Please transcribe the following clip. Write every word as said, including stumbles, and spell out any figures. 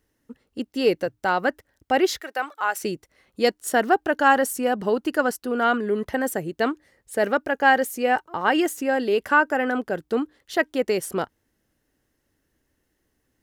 इत्येतत् तावत् परिष्कृतम् आसीत् यत् सर्वप्रकारस्य भौतिकवस्तूनां लुण्ठनसहितं सर्वप्रकारस्य आयस्य लेखाकरणं कर्तुं शक्यते स्म।